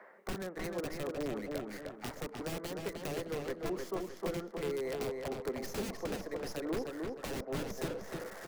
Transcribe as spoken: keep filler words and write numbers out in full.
pone en riesgo la salud pública. Afortunadamente, esta vez los recursos fueron eh, autorizados por la Secretaría de Salud para poder ser